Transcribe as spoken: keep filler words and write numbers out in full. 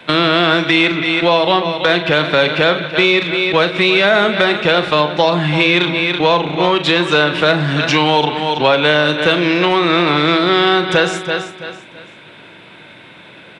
فأنذر وربك فكبر وثيابك فطهر والرجز فاهجر ولا تمنن تستكبر